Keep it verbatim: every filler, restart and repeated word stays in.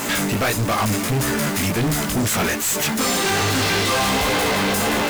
Die beiden Beamten blieben unverletzt.